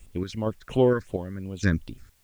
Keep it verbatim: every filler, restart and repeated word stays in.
It was marked chloroform and was empty.